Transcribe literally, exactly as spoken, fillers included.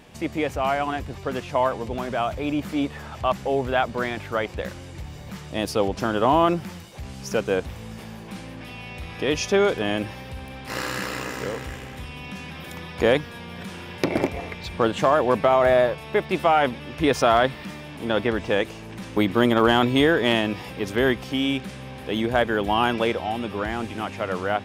See P S I on it, because per the chart, we're going about eighty feet up over that branch right there. And so we'll turn it on, set the gauge to it, and go. Okay. So per the chart, we're about at fifty-five P S I, you know, give or take. We bring it around here, and it's very key that you have your line laid on the ground. Do not try to wrap